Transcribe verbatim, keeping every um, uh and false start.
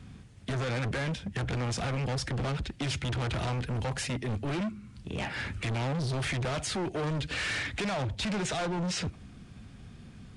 Ihr seid eine Band, ihr habt ein neues Album rausgebracht, ihr spielt heute Abend im Roxy in Ulm. Ja. Genau, so viel dazu. Und genau, Titel des Albums